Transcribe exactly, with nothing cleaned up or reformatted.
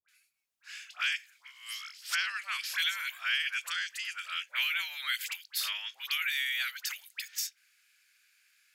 Nej, fair enough, eller hur? Nej, det tar ju tid det där. Ja, det har man ju förstått. Ja. Och då är det ju jävligt tråkigt.